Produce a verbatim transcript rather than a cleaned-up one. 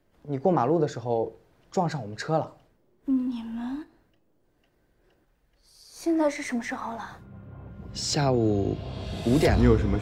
你过马路的时候撞上我们车了。你们现在是什么时候了？下午五点。你有什么